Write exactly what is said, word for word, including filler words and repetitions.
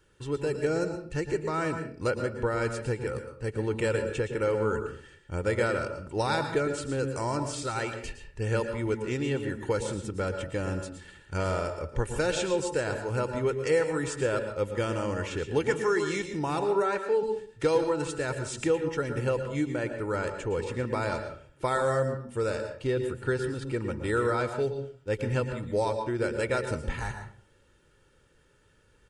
with that gun, take it by and let McBride's take a take a look at it and check it over. Uh, they got a live gunsmith on site to help you with any of your questions about your guns. Uh, a professional staff will help you with every step of gun ownership. Looking for a youth model rifle? Go where the staff is skilled and trained to help you make the right choice. You're going to buy a firearm for that kid for Christmas, get them a deer rifle. They can help you walk through that. They got some pack.